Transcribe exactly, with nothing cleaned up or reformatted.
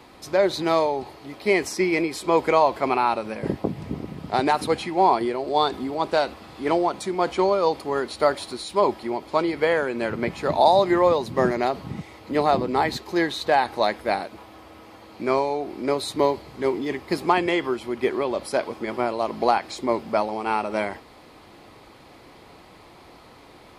So there's no, you can't see any smoke at all coming out of there. And that's what you want. You don't want, you want that, you don't want too much oil to where it starts to smoke. You want plenty of air in there to make sure all of your oil's burning up, and you'll have a nice clear stack like that. No, no smoke, no, you know, because my neighbors would get real upset with me if I had a lot of black smoke bellowing out of there.